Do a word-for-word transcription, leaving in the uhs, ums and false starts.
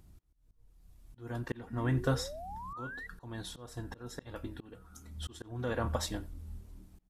Durante los noventas, Gott comenzó a centrarse en la pintura, su segunda gran pasión.